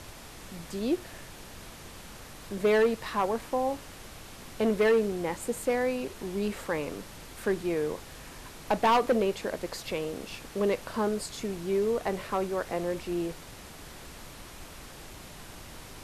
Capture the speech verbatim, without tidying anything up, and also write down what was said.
deep, very powerful, and very necessary reframe for you about the nature of exchange when it comes to you and how your energy